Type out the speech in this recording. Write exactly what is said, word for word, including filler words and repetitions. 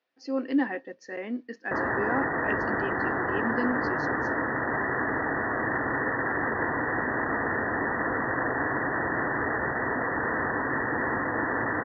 Die Konzentration innerhalb der Zellen ist also höher als in dem sie umgebenden Süßwasser.